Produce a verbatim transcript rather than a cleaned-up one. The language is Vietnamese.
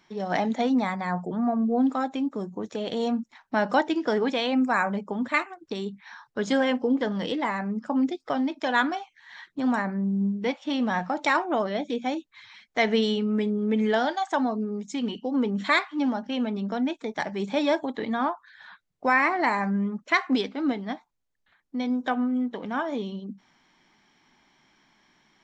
Bây giờ em thấy nhà nào cũng mong muốn có tiếng cười của trẻ em, mà có tiếng cười của trẻ em vào thì cũng khác lắm chị. Hồi xưa em cũng từng nghĩ là không thích con nít cho lắm ấy, nhưng mà đến khi mà có cháu rồi ấy thì thấy, tại vì mình mình lớn á, xong rồi suy nghĩ của mình khác, nhưng mà khi mà nhìn con nít thì tại vì thế giới của tụi nó quá là khác biệt với mình á, nên trong tụi nó thì